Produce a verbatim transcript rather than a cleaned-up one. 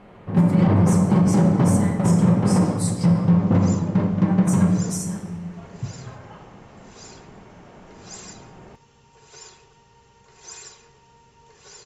Fill the space with the sandscape so strong, lights up the sun.